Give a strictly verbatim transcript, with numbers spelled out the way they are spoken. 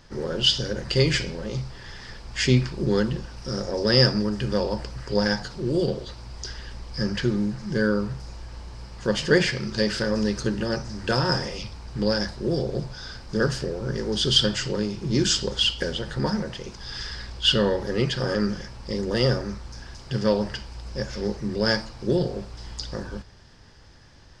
was that occasionally sheep would, uh, a lamb would develop black wool, and to their frustration they found they could not dye black wool, therefore it was essentially useless as a commodity. So anytime a lamb developed black wool, uh,